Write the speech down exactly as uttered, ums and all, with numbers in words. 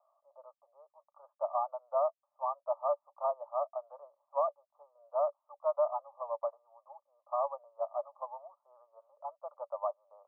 ಇದರೊಟ್ಟಿಗೆ ಉತ್ಕೃಷ್ಟ ಆನಂದ, ಸ್ವಾಂತಃ ಸುಖಾಯಃ ಅಂದರೆ ಸ್ವ ಇಚ್ಛೆಯಿಂದ ಸುಖದ ಅನುಭವ ಪಡೆಯುವುದು, ಈ ಭಾವನೆಯ ಅನುಭವವೂ ಸೇವೆಯಲ್ಲಿ ಅಂತರ್ಗತವಾಗಿದೆ.